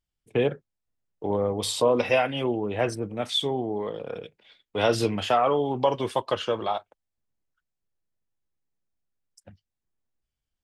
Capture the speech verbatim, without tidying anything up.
خير و والصالح يعني ويهذّب نَفْسه و ويهذّب مشاعره وبرضه يفكّر شوية بالعقل.